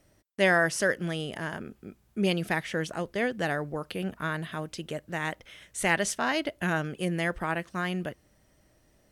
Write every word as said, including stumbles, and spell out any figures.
There are certainly um, manufacturers out there that are working on how to get that satisfied um, in their product line, but